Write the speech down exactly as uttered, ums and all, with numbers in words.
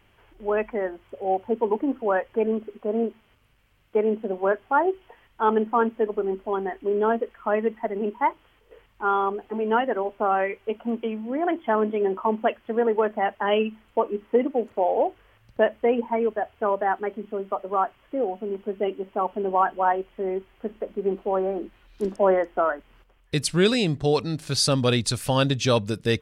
workers or people looking for work get into, get in, get into the workplace um, and find suitable employment. We know that COVID's had an impact, um, and we know that also it can be really challenging and complex to really work out, A, what you're suitable for, but B, how you go about making sure you've got the right skills and you present yourself in the right way to prospective employees, employers. Sorry. It's really important for somebody to find a job that they're